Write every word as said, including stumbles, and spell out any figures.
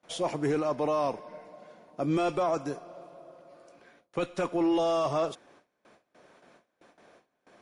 وصحبه الأبرار. أما بعد، فاتقوا الله